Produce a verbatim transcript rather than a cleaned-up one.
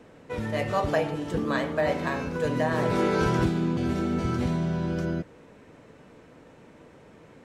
แต่ก็ไปถึงจุดหมายปลายทางจนได้